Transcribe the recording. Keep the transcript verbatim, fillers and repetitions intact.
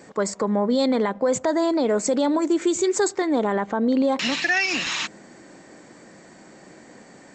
pues como viene la cuesta de enero, sería muy difícil sostener a la familia. No traen.